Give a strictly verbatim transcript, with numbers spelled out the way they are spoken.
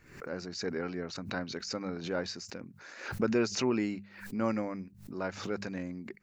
as I said earlier, sometimes external G I system, but there's truly no known life-threatening